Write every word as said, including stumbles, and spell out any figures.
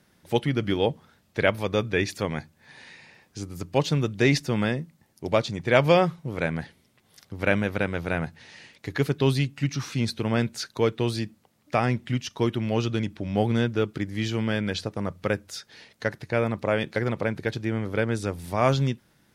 каквото и да било, трябва да действаме. За да започнем да действаме, обаче ни трябва време. Време, време, време. Какъв е този ключов инструмент, кой е този таен ключ, който може да ни помогне да придвижваме нещата напред? Как така да направим, как да направим така, че да имаме време за важни